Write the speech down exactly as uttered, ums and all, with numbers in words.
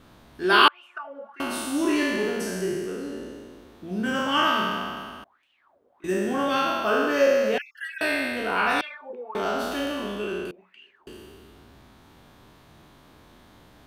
லாபஸ்தானத்தில் சூரியன் புதன் சஞ்சரிப்பது உன்னதமான இதன் மூலமாக பல்வேறு ஏற்றங்களை நீங்கள் அடையக்கூடிய ஒரு அதிர்ஷ்டங்கள் உங்களுக்கு